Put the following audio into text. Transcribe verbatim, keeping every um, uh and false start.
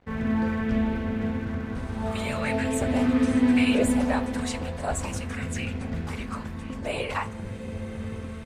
비오의 방송은 매일 새벽 두 시부터 세 시까지 그리고 매일 아침